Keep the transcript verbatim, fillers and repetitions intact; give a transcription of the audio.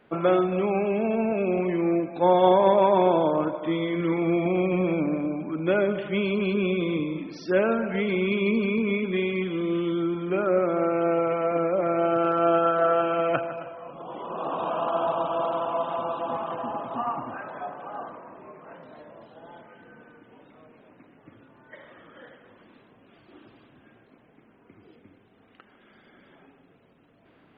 يقاتلون في سبيل الله